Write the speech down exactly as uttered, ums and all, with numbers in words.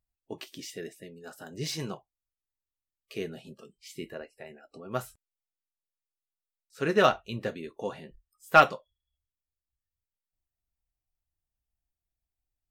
お聞きしてですね、皆さん自身の経営のヒントにしていただきたいなと思います。それではインタビュー後編スタート。